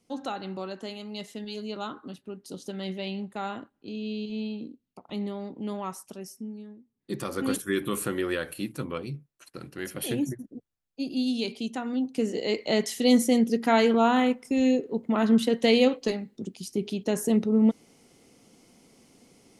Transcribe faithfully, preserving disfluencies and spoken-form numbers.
voltar, embora tenha a minha família lá, mas pronto, eles também vêm cá e, pá, e não, não há stress nenhum. E estás a construir a tua família aqui também, portanto também faz Sim, sentido. E, e aqui está muito, quer dizer, a, a diferença entre cá e lá é que o que mais me chateia é o tempo, porque isto aqui está sempre uma